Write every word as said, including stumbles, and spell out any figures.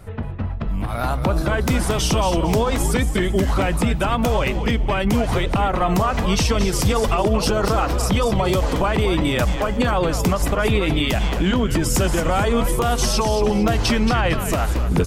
Подходи за шаурмой, сытый, уходи домой. Ты понюхай аромат, еще не съел, а уже рад. Съел мое творение, поднялось настроение. Люди собираются, шоу начинается.